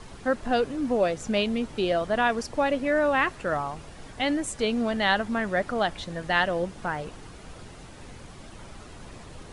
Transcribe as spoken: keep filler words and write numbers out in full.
Her potent voice made me feel that I was quite a hero after all, and the sting went out of my recollection of that old fight.